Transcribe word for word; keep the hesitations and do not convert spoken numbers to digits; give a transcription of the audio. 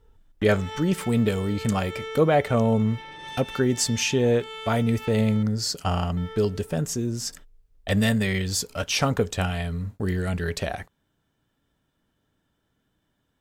You have a brief window where you can like go back home, upgrade some shit, buy new things, um, build defenses, and then there's a chunk of time where you're under attack.